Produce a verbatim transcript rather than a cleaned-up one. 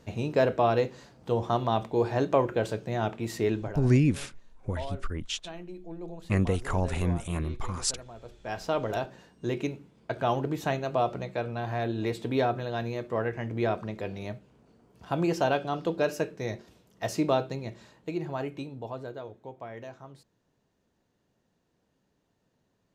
नहीं कर पा रहे तो हम आपको हेल्प आउट कर सकते हैं आपकी सेल बढ़ा believe what he preached and they called him an imposter. हमारे पास पैसा बढ़ा लेकिन अकाउंट भी साइन अप आपने करना है, लिस्ट भी आपने लगानी है, प्रोडक्ट हंट भी आपने करनी है। हम ये सारा काम तो कर सकते हैं, ऐसी बात नहीं है, लेकिन हमारी टीम बहुत ज़्यादा ऑक्यूपाइड है। हम